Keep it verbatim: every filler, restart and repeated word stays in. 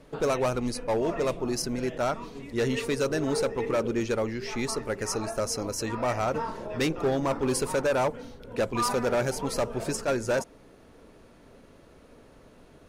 pela Guarda Municipal ou pela Polícia Militar, e a gente fez a denúncia à Procuradoria-Geral de Justiça para que essa licitação ela seja barrada, bem como a Polícia Federal, porque a Polícia Federal é responsável por fiscalizar